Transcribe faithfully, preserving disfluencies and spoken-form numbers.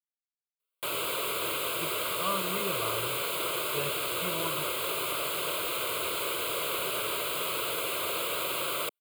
It's unrealized that he was